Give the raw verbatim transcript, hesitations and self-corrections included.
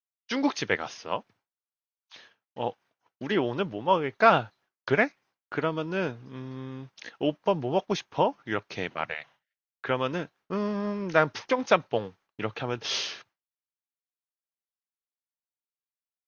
중국집에 갔어. 어, 우리 오늘 뭐 먹을까? 그래? 그러면은, 음, 오빠 뭐 먹고 싶어? 이렇게 말해. 그러면은, 음, 난 북경짬뽕. 이렇게 하면,